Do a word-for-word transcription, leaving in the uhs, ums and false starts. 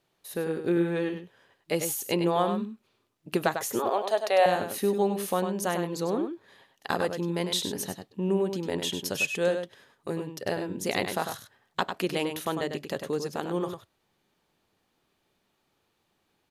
für Öl ist enorm gewachsen unter der Führung von seinem Sohn, aber die Menschen, es hat nur die Menschen zerstört und ähm, sie einfach abgelenkt von der Diktatur. Sie waren nur noch